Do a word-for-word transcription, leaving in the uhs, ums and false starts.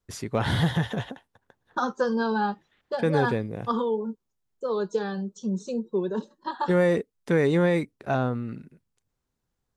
习惯，哦，真的吗？那真的那真的。哦，这我家人挺幸福的。因为对，因为嗯。